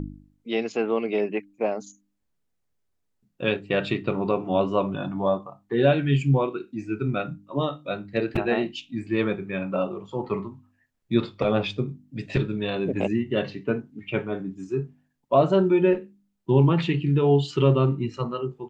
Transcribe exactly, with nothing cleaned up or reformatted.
Yeni sezonu gelecek Friends. Evet, gerçekten o da muazzam yani bu arada. Leyla Mecnun bu arada izledim ben ama ben T R T'de Aha. hiç izleyemedim yani, daha doğrusu oturdum. YouTube'dan açtım, bitirdim yani diziyi. Gerçekten mükemmel bir dizi. Bazen böyle normal şekilde o sıradan insanların